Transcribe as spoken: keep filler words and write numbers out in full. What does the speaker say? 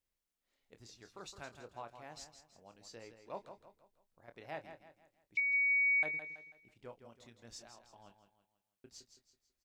If this is your first time to the podcast, I want to say welcome. We're happy to have you. If you don't want to miss out on episodes,